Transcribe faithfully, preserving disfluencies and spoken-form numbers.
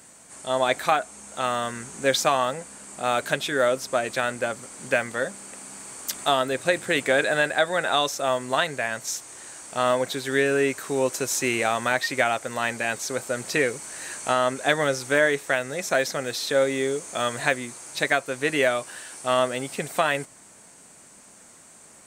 um, I caught um, their song, uh, Country Roads by John De Denver. Um, they played pretty good, and then everyone else um, line danced, uh, which was really cool to see. Um, I actually got up and line danced with them too. Um, everyone was very friendly, so I just wanted to show you, um, have you check out the video, um, and you can find